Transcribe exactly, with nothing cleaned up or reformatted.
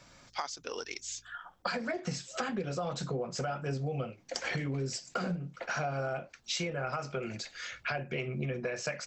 possibilities. I read this fabulous article once about this woman who was, um, her, she and her husband had been, you know, their sex